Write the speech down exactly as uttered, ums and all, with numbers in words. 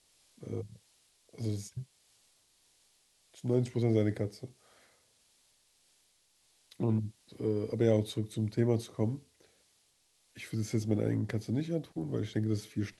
Äh, also es ist zu neunzig Prozent seine Katze. Und, äh, aber ja, auch zurück zum Thema zu kommen. Ich würde es jetzt meiner eigenen Katze nicht antun, weil ich denke, das ist viel